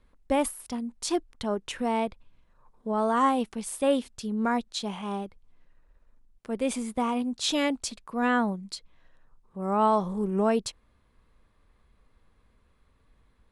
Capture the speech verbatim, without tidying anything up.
best on tiptoe tread, while I for safety march ahead. For this is that enchanted ground, where all who loiter